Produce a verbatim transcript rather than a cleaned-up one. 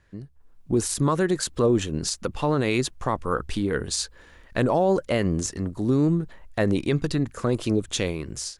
With smothered explosions, the Polonaise proper appears, and all ends in gloom and the impotent clanking of chains.